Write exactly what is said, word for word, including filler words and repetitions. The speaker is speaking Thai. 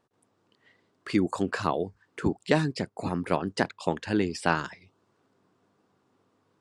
ผิวของเขาถูกย่างจากความร้อนจัดของทะเลทราย